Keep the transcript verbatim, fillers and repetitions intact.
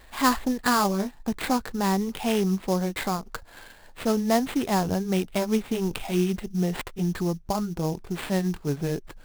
half an hour, a truckman came for her truck, so Nancy Ellen made everything Kate had missed into a bundle to send with it.